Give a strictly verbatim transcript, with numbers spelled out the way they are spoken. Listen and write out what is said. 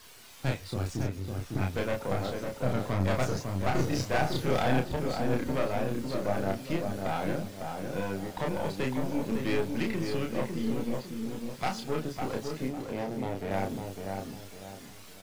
Hey, so heißt es. Bella Quatsch. Ja, was ist, was ist das für eine professionelle Überleitung zu meiner vierten Frage? Äh, wir kommen aus der Jugend und wir blicken zurück auf die Jugend. Was wolltest du als Kind gerne mal werden?